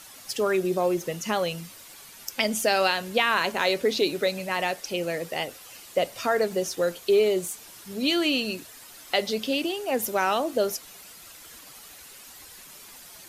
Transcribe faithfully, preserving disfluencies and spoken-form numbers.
story we've always been telling. And so, um, yeah, I, I appreciate you bringing that up, Taylor, that that part of this work is really educating as well, those